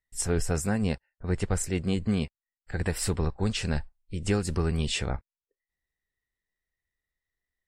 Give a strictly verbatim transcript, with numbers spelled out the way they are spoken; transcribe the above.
свое сознание в эти последние дни, когда все было кончено и делать было нечего.